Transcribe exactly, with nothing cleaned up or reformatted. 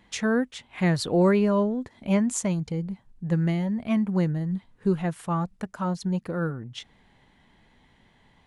Church has aureoled and sainted the men and women who have fought the cosmic urge.